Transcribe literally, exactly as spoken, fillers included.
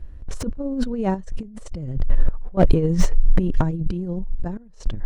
Suppose we ask instead, what is the ideal barrister?